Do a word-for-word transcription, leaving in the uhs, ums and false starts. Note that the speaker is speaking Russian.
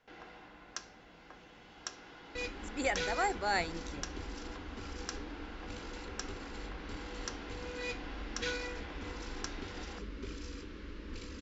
сбер давай баиньки